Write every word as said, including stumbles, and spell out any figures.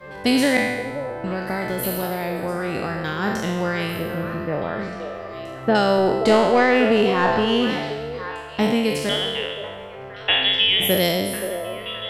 Things are regardless of whether I worry or not, and worrying gets me through the door. So don't worry, be happy. I think it's great as it is.